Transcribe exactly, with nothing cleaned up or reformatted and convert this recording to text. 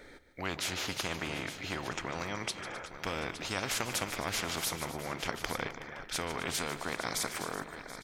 which he can be here with Williams, but he has shown some flashes of some number one type play, so it's a great asset for